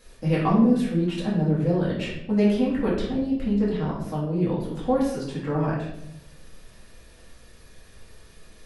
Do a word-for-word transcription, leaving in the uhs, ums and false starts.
They had almost reached another village when they came to a tiny painted house on wheels with horses to draw it.